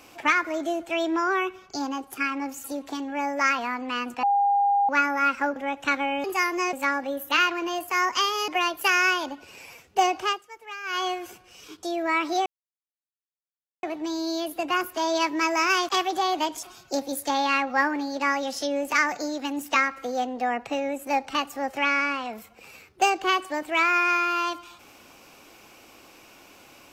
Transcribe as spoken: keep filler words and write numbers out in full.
Probably do three more. In a time of stew can rely on man's best. While I hope recovers on those, I'll be sad when this all ends. Bright side, the pets will thrive. You are here with me is the best day of my life. Every day that if you stay, I won't eat all your shoes. I'll even stop the indoor poos. The pets will thrive. The pets will thrive.